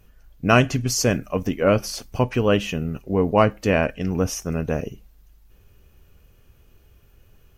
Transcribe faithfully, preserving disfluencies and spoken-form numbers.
Ninety percent of the Earth's population were wiped out in less than a day.